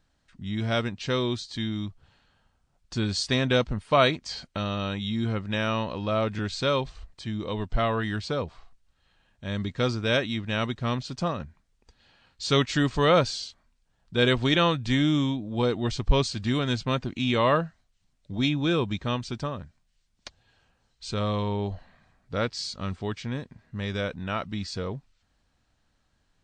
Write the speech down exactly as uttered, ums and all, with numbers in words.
you haven't chose to to stand up and fight, uh, you have now allowed yourself to overpower yourself. And because of that, you've now become Satan. So true for us, that if we don't do what we're supposed to do in this month of E R, we will become Satan. So that's unfortunate. May that not be so.